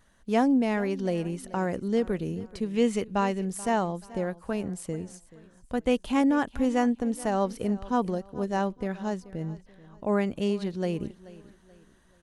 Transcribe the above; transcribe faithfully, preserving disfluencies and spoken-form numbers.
Young married ladies are at liberty to visit by themselves their acquaintances, but they cannot present themselves in public without their husband or an aged lady.